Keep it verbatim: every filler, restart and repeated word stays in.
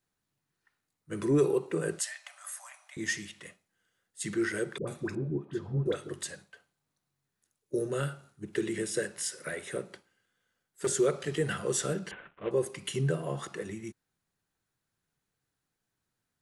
Mein Bruder Otto erzählte mir folgende Geschichte. Sie beschreibt auch mit hundert Prozent. Oma, mütterlicherseits Reichert, versorgte den Haushalt, gab auf die Kinder Acht, erledigte